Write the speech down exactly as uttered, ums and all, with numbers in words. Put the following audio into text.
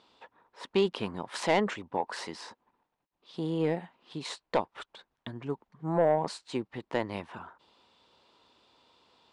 Speaking of sentry boxes, here he stopped and looked more stupid than ever.